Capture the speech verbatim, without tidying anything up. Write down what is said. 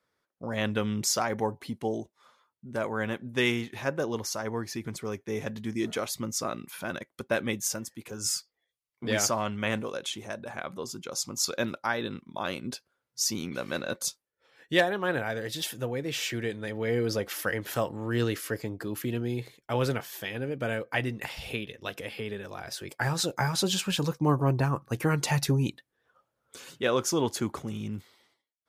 random cyborg people that were in it. They had that little cyborg sequence where like they had to do the adjustments on Fennec, but that made sense because we yeah. saw in Mando that she had to have those adjustments, and I didn't mind seeing them in it. Yeah, I didn't mind it either. It's just the way they shoot it and the way it was like framed felt really freaking goofy to me. I wasn't a fan of it, but I, I didn't hate it like I hated it last week. I also I also just wish it looked more run down. Like you're on Tatooine. Yeah, it looks a little too clean.